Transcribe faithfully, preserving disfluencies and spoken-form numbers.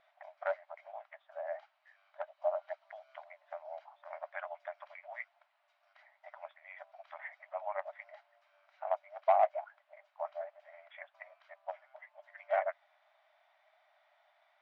un pregio anche se è ancora tutto, quindi sono, sono davvero contento per lui e come si dice appunto il lavoro alla fine alla fine paga e poi dare delle certezze, poi si può modificare.